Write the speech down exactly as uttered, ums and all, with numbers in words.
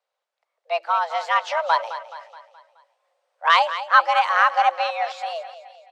Because it's not your money. Right? How could it, how could it be your seed?